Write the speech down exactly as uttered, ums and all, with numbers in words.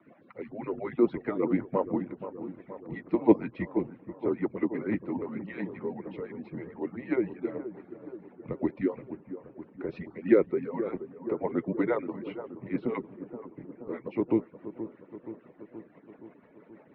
algunos muy lógicos que eran los viejos más muy y todos de chicos sabíamos lo que era esto. Uno venía y iba a Buenos Aires y volvía y era una cuestión casi inmediata, y ahora estamos recuperando eso, y eso para nosotros